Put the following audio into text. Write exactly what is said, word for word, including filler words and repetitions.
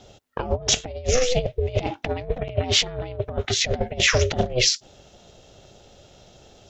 Alguns països directament prohibeixen la importació de greixos de risc.